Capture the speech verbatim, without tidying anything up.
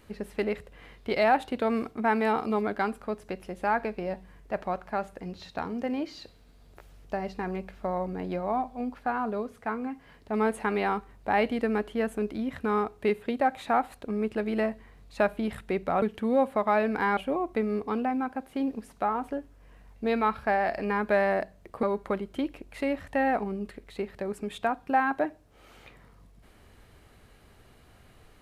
ist es vielleicht die erste. Darum wollen wir noch mal ganz kurz ein bisschen sagen, wie der Podcast entstanden ist. Der ist nämlich vor einem Jahr ungefähr losgegangen. Damals haben wir beide, der Matthias und ich, noch bei Frida geschafft und mittlerweile arbeite ich bei Kultur, vor allem auch schon beim Online-Magazin aus Basel. Wir machen neben Politikgeschichten und Geschichten aus dem Stadtleben.